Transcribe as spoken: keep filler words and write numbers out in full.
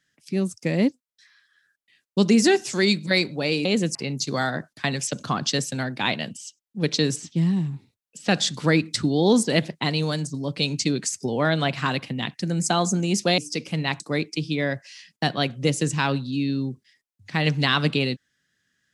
feels good. Well, these are three great ways it's into our kind of subconscious and our guidance, which is yeah, such great tools. If anyone's looking to explore and like how to connect to themselves in these ways to connect, great to hear that like, this is how you kind of navigated.